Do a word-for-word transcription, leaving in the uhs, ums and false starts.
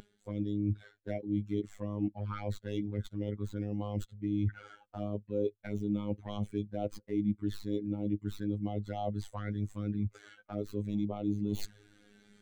funding that we get from Ohio State, Wexner Medical Center, Moms to Be. Uh, but as a nonprofit, that's eighty percent, ninety percent of my job is finding funding. Uh, so if anybody's listening,